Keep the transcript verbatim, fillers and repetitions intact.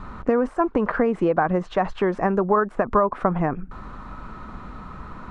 There was something crazy about his gestures and the words that broke from him.